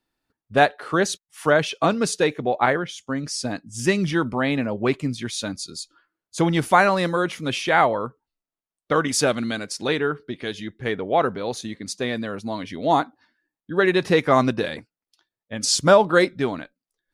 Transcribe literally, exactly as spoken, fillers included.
That crisp, fresh, unmistakable Irish Spring scent zings your brain and awakens your senses. So when you finally emerge from the shower, thirty-seven minutes later, because you pay the water bill so you can stay in there as long as you want, you're ready to take on the day and smell great doing it.